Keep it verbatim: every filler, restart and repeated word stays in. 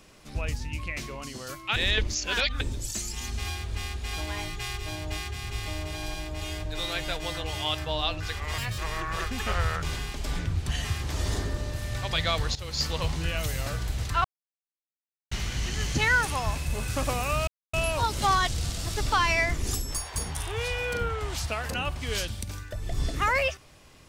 place, so you can't go anywhere. Dibs. You know, like that one little oddball out. It's like. Oh my god, we're so slow. Yeah, we are. Oh, this is terrible. Oh god, that's a fire. Woo, starting off good. Hurry.